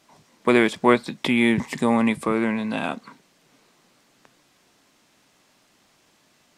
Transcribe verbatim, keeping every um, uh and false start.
whether it's worth it to you to go any further than that.